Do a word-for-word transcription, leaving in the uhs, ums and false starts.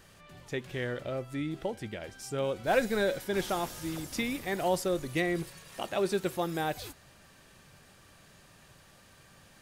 take care of the Poltegeist. So that is going to finish off the T and also the game. Thought that was just a fun match.